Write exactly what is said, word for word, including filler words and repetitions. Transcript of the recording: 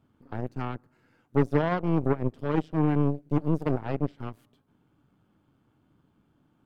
Alltag, wo Sorgen, wo Enttäuschungen, die unsere Leidenschaft